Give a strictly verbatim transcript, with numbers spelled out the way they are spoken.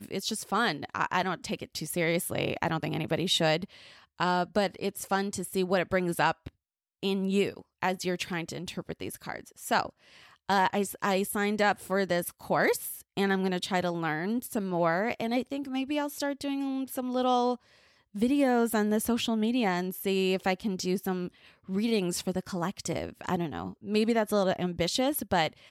it's just fun. I, I don't take it too seriously. I don't think anybody should. Uh, but it's fun to see what it brings up in you as you're trying to interpret these cards. So uh, I, I signed up for this course, and I'm going to try to learn some more. And I think maybe I'll start doing some little videos on the social media and see if I can do some readings for the collective. I don't know. Maybe that's a little ambitious, but